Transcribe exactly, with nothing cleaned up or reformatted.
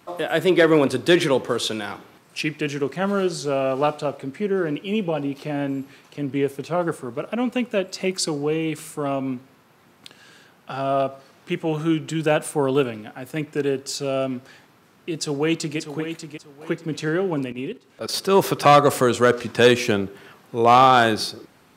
I think everyone's a digital person now. Cheap digital cameras, uh, laptop computer, and anybody can, can be a photographer. But I don't think that takes away from uh, people who do that for a living. I think that it's, um, it's a way to get, quick, to get quick material when they need it. Uh, still, photographer's reputation lies